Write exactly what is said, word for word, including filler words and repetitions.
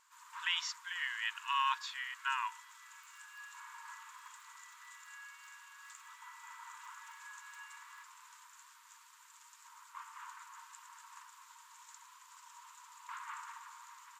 Place blue in R two now.